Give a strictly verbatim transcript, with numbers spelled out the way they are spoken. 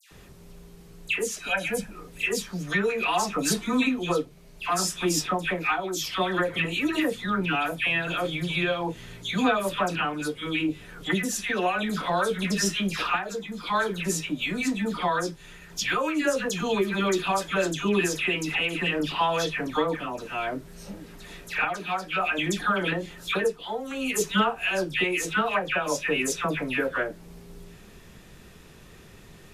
It's, it's, it's really awesome. This movie was honestly something I would strongly recommend. Even if you're not a fan of Yu-Gi-Oh!, you have a fun time with this movie. We get to see a lot of new cards. We get to see Kai's new cards. We get to see Yugi's new cards. Joey doesn't duel, even though he talks about his duel just getting taken and polished and broken all the time. Kai talks about a new tournament, but it's only, it's not as big, it's not like Battle City, it's something different.